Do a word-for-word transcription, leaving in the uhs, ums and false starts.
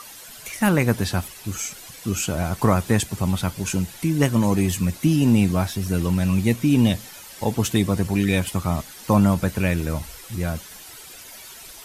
Τι θα λέγατε σε αυτούς τους ακροατές που θα μας ακούσουν? Τι δεν γνωρίζουμε, τι είναι οι βάσεις δεδομένων, γιατί είναι, όπως το είπατε πολύ εύστοχα, το νέο πετρέλαιο για